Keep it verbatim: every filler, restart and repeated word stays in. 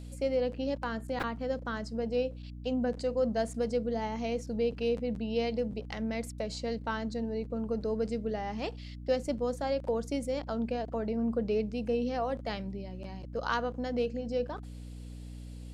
से दे रखी है पाँच से आठ है तो पाँच बजे, इन बच्चों को दस बजे बुलाया है सुबह के। फिर बीएड एमएड स्पेशल पाँच जनवरी को उनको दो बजे बुलाया है। तो ऐसे बहुत सारे कोर्सेज हैं, उनके अकॉर्डिंग उनको डेट दी गई है और टाइम दिया गया है, तो आप अपना देख लीजिएगा।